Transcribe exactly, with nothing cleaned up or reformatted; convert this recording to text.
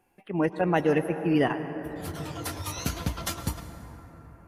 que muestran mayor efectividad.